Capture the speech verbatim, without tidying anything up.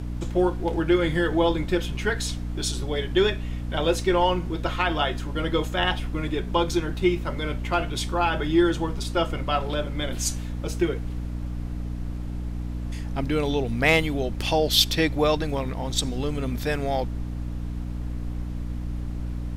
Support what we're doing here at Welding Tips and Tricks. This is the way to do it. Now let's get on with the highlights. We're going to go fast. We're going to get bugs in our teeth. I'm going to try to describe a year's worth of stuff in about eleven minutes. Let's do it. I'm doing a little manual pulse TIG welding on, on some aluminum thin wall